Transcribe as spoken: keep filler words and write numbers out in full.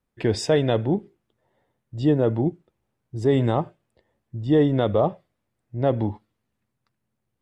que Saïnabou, Dienabou, Zeina, Diaïnaba, Nabou.